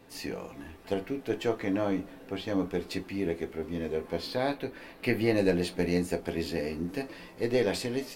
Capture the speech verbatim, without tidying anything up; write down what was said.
Tra tutto ciò che noi possiamo percepire che proviene dal passato, che viene dall'esperienza presente, ed è la selezione